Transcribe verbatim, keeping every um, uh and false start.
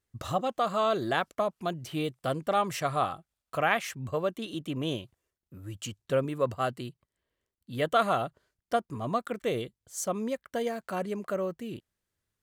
भवतः ल्याप्टाप् मध्ये तन्त्रांशः क्र्याश् भवति इति मे विचित्रमिव भाति, यतः तत् मम कृते सम्यक्तया कार्यं करोति।